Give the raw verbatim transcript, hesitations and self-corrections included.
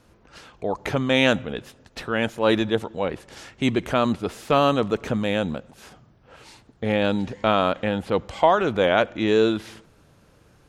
or commandment. It's translated different ways. He becomes the son of the commandments. And uh, and so part of that is